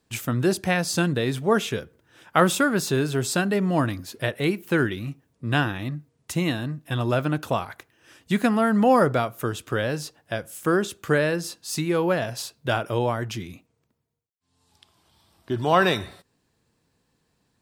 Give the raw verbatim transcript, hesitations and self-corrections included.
From this past Sunday's worship. Our services are Sunday mornings at eight thirty, nine, ten, and eleven o'clock. You can learn more about First Pres at first pres cos dot org. Good morning.